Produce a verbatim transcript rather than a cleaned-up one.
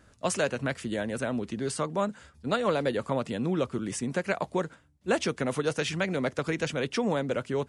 Azt lehetett megfigyelni az elmúlt időszakban, hogy nagyon lemegy a kamat ilyen nulla körüli szintekre, akkor lecsökken a fogyasztás és megnő a megtakarítás, mert egy csomó ember, aki ott